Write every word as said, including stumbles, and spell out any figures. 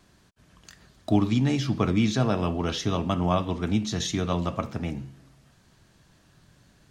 Coordina i supervisa l'elaboració del Manual d'Organització del Departament.